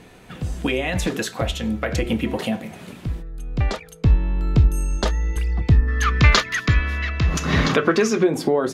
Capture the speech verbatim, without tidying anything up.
We answered this question by taking people camping. The participants wore